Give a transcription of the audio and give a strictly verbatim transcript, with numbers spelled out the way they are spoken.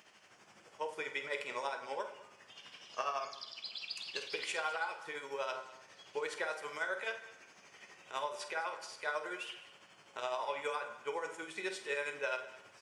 hopefully be making a lot more. Uh, just big shout out to uh, Boy Scouts of America, all the scouts, scouters, uh, all you outdoor enthusiasts, and uh,